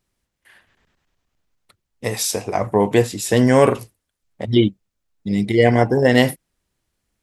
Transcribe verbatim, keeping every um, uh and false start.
Esa es la propia, sí, señor. Ey, tienen que llamarte de Netflix.